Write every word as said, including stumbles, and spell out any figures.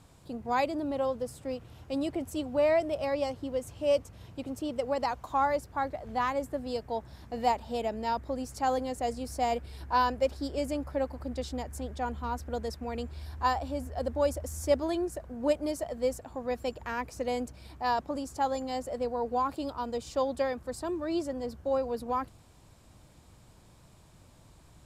right in the middle of the street, and you can see where in the area he was hit. You can see that where that car is parked, that is the vehicle that hit him. Now, police telling us, as you said, um, that he is in critical condition at Saint John Hospital this morning. Uh, his uh, the boy's siblings witnessed this horrific accident. Uh, police telling us they were walking on the shoulder, and for some reason this boy was walking